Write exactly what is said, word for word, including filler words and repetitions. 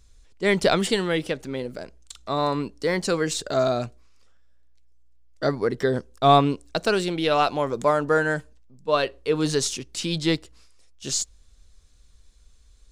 Darren Till, I'm just going to recap the main event. Um, Darren Till versus uh, Robert Whitaker. Um, I thought it was going to be a lot more of a barn burner, but it was a strategic, just